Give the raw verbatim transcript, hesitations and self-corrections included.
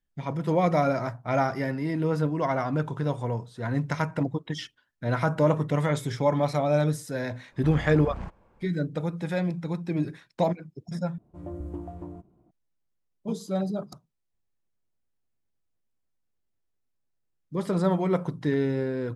حبيتوا بعض على على يعني ايه اللي هو زي ما بيقولوا على عماكوا كده وخلاص، يعني انت حتى ما كنتش، يعني حتى ولا كنت رافع استشوار مثلا ولا لابس آه، هدوم حلوه كده، انت كنت فاهم، انت كنت ب- طقم المدرسه. بص انا زي بص انا زي ما بقول لك، كنت